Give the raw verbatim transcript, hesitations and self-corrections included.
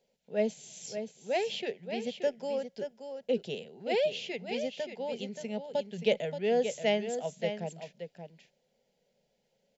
Where, s- where should visitor go to? Okay, where should visitor go in Singapore to get a real sense of the country?